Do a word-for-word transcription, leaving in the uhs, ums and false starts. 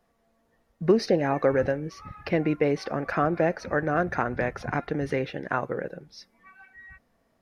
Boosting algorithms can be based on convex or non-convex optimization algorithms.